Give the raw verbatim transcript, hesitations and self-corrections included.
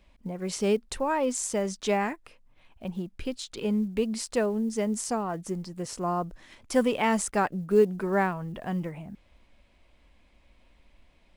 "Never say it twice," says Jack, and he pitched in big stones and sods into the slob till the ass got good ground under him.